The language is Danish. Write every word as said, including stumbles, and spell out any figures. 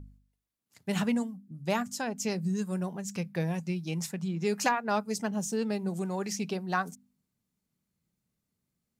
Men har vi nogle værktøjer til at vide, hvornår man skal gøre det, Jens? Fordi det er jo klart nok, hvis man har siddet med Novo Nordisk igennem lang tid,